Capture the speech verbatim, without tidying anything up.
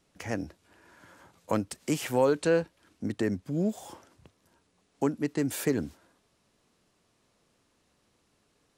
kennen. Und ich wollte mit dem Buch und mit dem Film